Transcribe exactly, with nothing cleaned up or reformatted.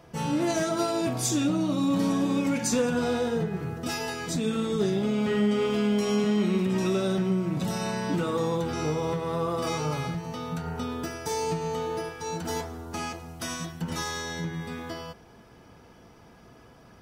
never to return to England no more.